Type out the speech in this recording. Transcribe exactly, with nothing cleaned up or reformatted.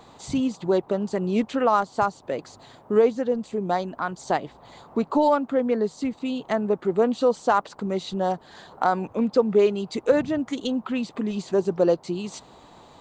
seized weapons and neutralized suspects, residents remain unsafe. We call on Premier Lesufi and the Provincial S A P S Commissioner um, Umtombeni to urgently increase police visibilities